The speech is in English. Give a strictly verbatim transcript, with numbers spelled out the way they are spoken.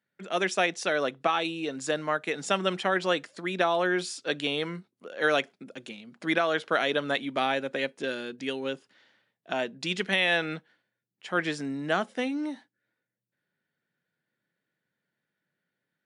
Other sites are like Buy and Zen Market, and some of them charge like three dollars a game, or like a game, three dollars per item that you buy that they have to deal with. Uh, DJapan charges nothing.